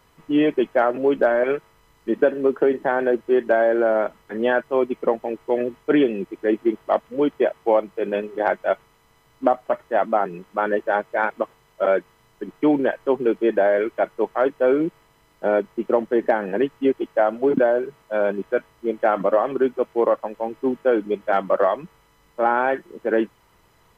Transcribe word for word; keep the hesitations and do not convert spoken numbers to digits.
ជាកិច្ចការមួយដែលនិស្សិតមើលឃើញថានៅពេលដែលអាជ្ញាធរទីក្រុងហុងកុងព្រៀងសេចក្តីព្រៀងច្បាប់មួយពាក់ព័ន្ធទៅនឹងគេហៅថាច្បាប់បច្ចាបានបានន័យថាការដោះបញ្ជូនអ្នកទោសនៅពេលដែលកាត់ទោសហើយទៅទីក្រុងប៉េកាំងនេះជាកិច្ចការមួយដែលនិស្សិតមានការបារម្ភឬក៏ពលរដ្ឋហុងកុងទូទៅមានការបារម្ភខ្លាចសេរី